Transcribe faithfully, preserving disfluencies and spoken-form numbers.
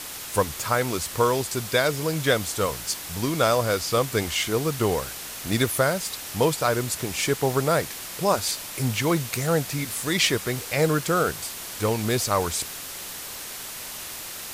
From timeless pearls to dazzling gemstones, Blue Nile has something she'll adore. Need it fast? Most items can ship overnight. Plus, enjoy guaranteed free shipping and returns. Don't miss our